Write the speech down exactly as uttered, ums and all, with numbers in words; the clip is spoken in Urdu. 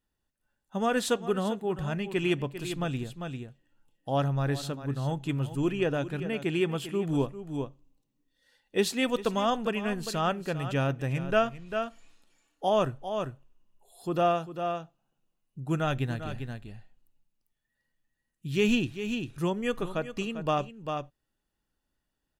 ہمارے سب گناہوں کو اٹھانے کے لیے بپتسمہ لیا اور ہمارے سب گناہوں کی مزدوری ادا کرنے کے لیے مصلوب ہوا۔ اس لیے وہ تمام بنی نوع انسان کا نجات دہندہ اور اور خدا گناہ گنا گنا گیا ہے۔ یہی یہی رومیو کا خط تین باب